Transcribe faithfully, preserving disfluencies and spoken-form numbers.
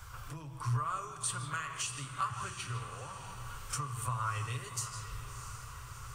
will grow to match the upper jaw, provided